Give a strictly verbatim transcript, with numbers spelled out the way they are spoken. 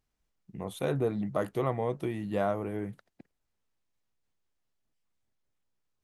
No sé, el del impacto de la moto y ya breve.